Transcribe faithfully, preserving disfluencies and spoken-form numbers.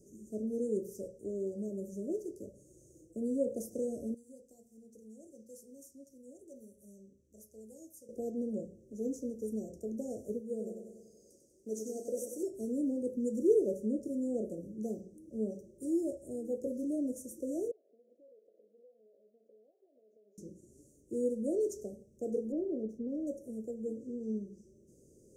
формируется у мамы в животике, у нее построен, у нее так внутренний орган, то есть у нас внутренние органы э, располагаются по одному. Женщины это знают. Когда ребенок начинает расти, они могут мигрировать внутренние органы. Да, вот. И э, в определенных состояниях и у ребеночка по-другому начинает э, как бы